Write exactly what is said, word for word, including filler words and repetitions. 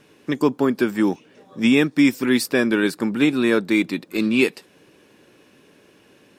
technical point of view, the M P three standard is completely outdated, and yet